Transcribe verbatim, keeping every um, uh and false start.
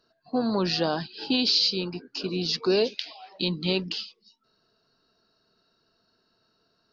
nk'umuja hishingikirijwe intege